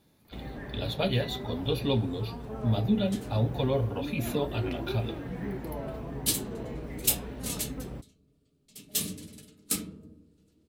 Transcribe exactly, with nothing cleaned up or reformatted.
Las bayas, con dos lóbulos, maduran a un color rojizo anaranjado.